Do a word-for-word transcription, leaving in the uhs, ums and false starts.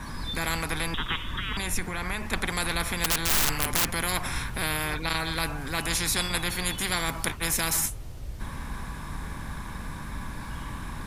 daranno delle indicazioni sicuramente prima della fine dell'anno, poi però eh, la, la, la decisione definitiva va presa a